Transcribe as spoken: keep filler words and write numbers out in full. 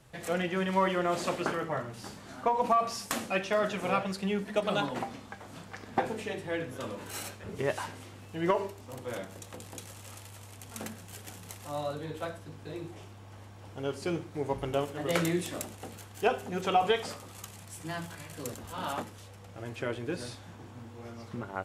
Don't need to do any more, you're now surplus to requirements. Cocoa Pops, I charge if what happens, can you pick up on that? I hope Shane's heard it, solo. Yeah. Here we go. So fair. Oh, they'll be attracted to the thing. And they'll still move up and down. Are they neutral? Yep, neutral objects. Snap, crackle, and pop. And I'm charging this. Mad.